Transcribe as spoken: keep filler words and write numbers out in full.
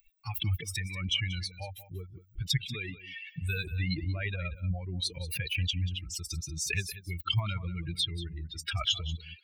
aftermarket standalone tuners off with particularly the the later models of factory engine management systems, as, as we've kind of alluded to already and just touched on.